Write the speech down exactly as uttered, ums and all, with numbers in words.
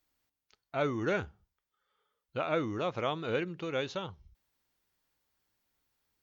Aule. Det aula fram ørm to røysa.